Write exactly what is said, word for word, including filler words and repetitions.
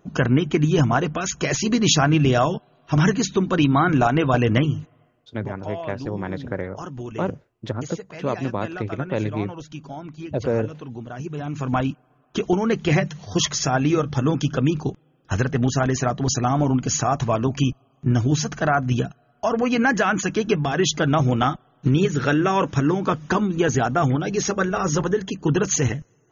करने के लिए हमारे पास कैसी भी निशानी ले आओ, हम हरगिज़ तुम पर ईमान लाने वाले नहीं। उसने ध्यान रखा कैसे वो मैनेज करेगा। और बोले, और जहाँ तक जो आपने बात कही ना पहले भी, और उसकी कौम की एक जहालत और गुमराही बयान फरमाई कि उन्होंने कहत खुश्क साली और फलों की कमी को हजरत मूसा अलैहिस्सलातु वस्सलाम और उनके साथ वालों की नहूसत करार दिया, और वो ये न जान सके कि बारिश का न होना, नीज गल्ला और फलों का कम या ज्यादा होना, ये सब अल्लाह अज़्ज़ व जल की कुदरत से है।